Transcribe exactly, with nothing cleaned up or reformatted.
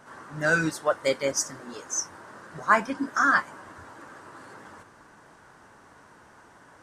knows what their destiny is. Why didn't I?